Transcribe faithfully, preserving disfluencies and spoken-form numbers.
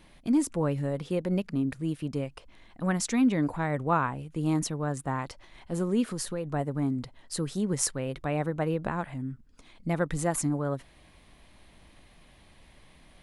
In his boyhood, he had been nicknamed Leafy Dick, and when a stranger inquired why, the answer was that, as a leaf was swayed by the wind, so he was swayed by everybody about him, never possessing a will of